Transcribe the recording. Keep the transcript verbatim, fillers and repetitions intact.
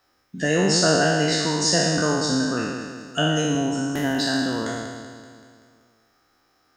They also only scored seven goals in the group, only more than Minos Andorra.